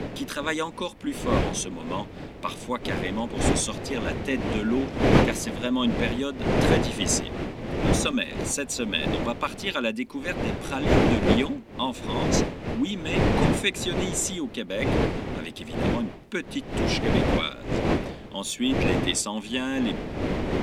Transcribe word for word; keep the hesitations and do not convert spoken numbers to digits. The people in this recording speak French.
qui travaille encore plus fort en ce moment, parfois carrément pour se sortir la tête de l'eau, car c'est vraiment une période très difficile. Au sommaire, cette semaine, on va partir à la découverte des pralines de Lyon, en France, oui, mais confectionnées ici au Québec, avec évidemment une petite touche québécoise. Ensuite, l'été s'en vient, les